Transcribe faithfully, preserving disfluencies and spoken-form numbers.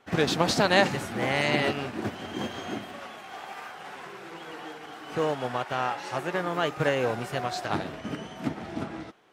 プレーしましたね。ですね、うん、今日もまた外れのないプレーを見せました。はい。